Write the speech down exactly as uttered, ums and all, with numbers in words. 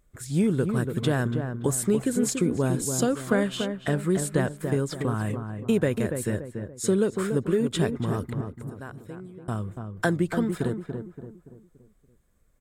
You look you like look the jam, like jam. Or sneakers or and streetwear, streetwear so fresh, so fresh every step, step feels fly. fly. eBay gets eBay it. it. So look so for the blue check mark, mark that thing you love, and be confident. And be confident.